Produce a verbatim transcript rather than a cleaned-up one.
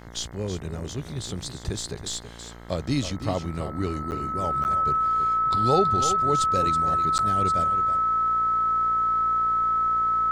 explode. And I was looking at some statistics. Uh, these you probably know really, really well, Matt, but global sports betting markets now at about